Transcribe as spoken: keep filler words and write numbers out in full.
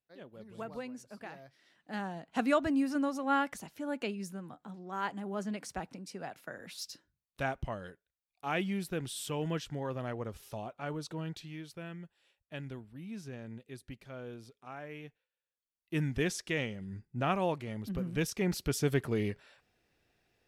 Right? Yeah, web wings. Web wings? Okay. Yeah. Uh, have you all been using those a lot? Because I feel like I use them a lot and I wasn't expecting to at first. That part. I use them so much more than I would have thought I was going to use them. And the reason is because I, in this game, not all games, mm-hmm. but this game specifically,